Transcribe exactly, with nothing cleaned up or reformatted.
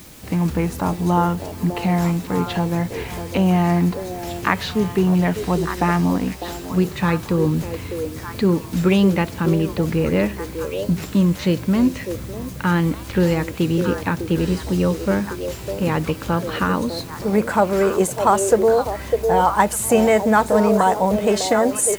based off love and caring for each other and actually being there for the family. We try to to bring that family together in treatment and through the activity, activities we offer at the clubhouse. Recovery is possible. Uh, I've seen it not only in my own patients,